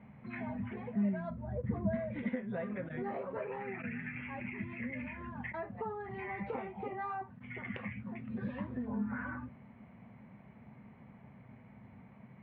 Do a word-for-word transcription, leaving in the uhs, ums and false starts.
Get up, life alert. Life alert. Life alert. I can't get up. I'm falling and I can't get up. It's painful.